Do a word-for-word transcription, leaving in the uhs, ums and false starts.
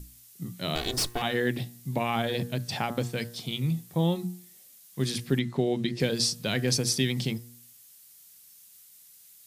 uh, inspired by a Tabitha King poem, which is pretty cool because I guess that's Stephen King.